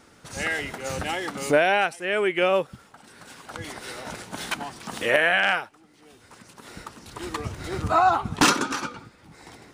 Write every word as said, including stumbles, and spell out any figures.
There you go. Now you're moving. Fast. There we go. There you go. Come on. Yeah. Good run. Good run. Ah!